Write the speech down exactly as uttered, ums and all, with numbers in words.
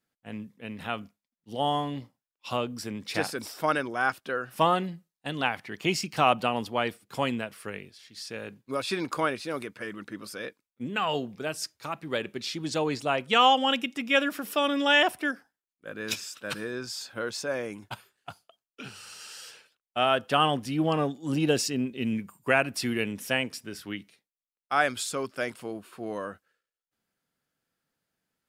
and and have long hugs and chats. Just in fun and laughter. Fun and laughter. Casey Cobb, Donald's wife, coined that phrase. She said... Well, she didn't coin it. She don't get paid when people say it. No, but that's copyrighted. But she was always like, y'all want to get together for fun and laughter? That is, that is her saying. uh, Donald, do you want to lead us in, in gratitude and thanks this week? I am so thankful for